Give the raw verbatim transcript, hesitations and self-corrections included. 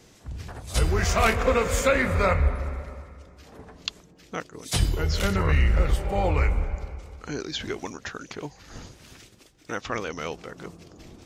I wish I could have saved them. Not going too well. An enemy has fallen. At least we got one return kill. And I finally have my ult back up.